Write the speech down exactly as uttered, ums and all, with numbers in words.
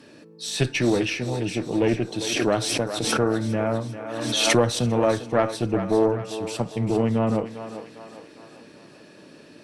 situational? Is it related to stress that's occurring now? Stress in the life, perhaps a divorce or something going on